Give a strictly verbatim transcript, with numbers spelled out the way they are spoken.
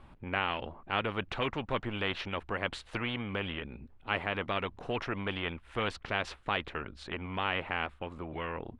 Now, out of a total population of perhaps three million, I had about a quarter million first-class fighters in my half of the world.